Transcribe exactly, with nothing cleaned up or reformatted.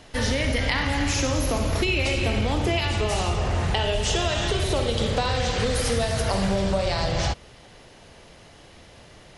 De R M Shaw sont priés de monter à bord. R M Shaw et tout son équipage vous souhaitent un bon voyage.